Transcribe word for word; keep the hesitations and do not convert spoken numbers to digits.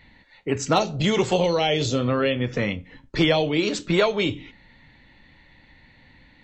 It's not Beautiful Horizon or anything. Piauí is Piauí.